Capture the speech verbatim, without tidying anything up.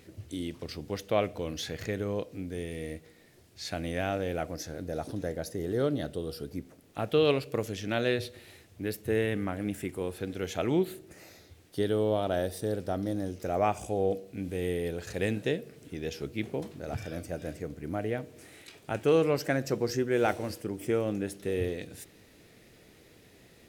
y, por supuesto, al consejero de Sanidad de la, de la Junta de Castilla y León y a todo su equipo. A todos los profesionales de este magnífico centro de salud, quiero agradecer también el trabajo del gerente y de su equipo, de la Gerencia de Atención Primaria, a todos los que han hecho posible la construcción de este